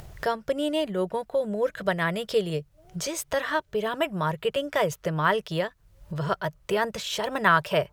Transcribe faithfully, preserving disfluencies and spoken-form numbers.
Company ने लोगों को मूर्ख बनाने के लिए जिस तरह पिरामिड मार्केटिंग का इस्तेमाल किया वह अत्यंत शर्मनाक है।